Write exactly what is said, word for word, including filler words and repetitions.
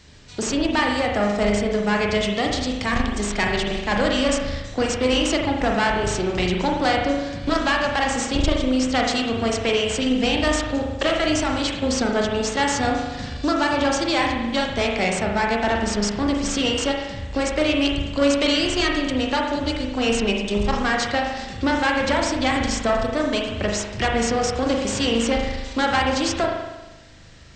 O Cine Bahia está oferecendo vaga de ajudante de carga e descarga de mercadorias com experiência comprovada em ensino médio completo, uma vaga para assistente administrativo com experiência em vendas, preferencialmente cursando administração, uma vaga de auxiliar de biblioteca, essa vaga é para pessoas com deficiência, com, com experiência em atendimento ao público e conhecimento de informática, uma vaga de auxiliar de estoque também para pessoas com deficiência, uma vaga de estoque